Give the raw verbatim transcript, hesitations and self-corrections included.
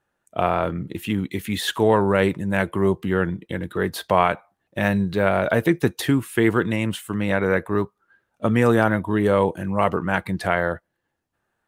Um, if you if you score right in that group, you're in, in a great spot. And uh, I think the two favorite names for me out of that group, Emiliano Grillo and Robert McIntyre,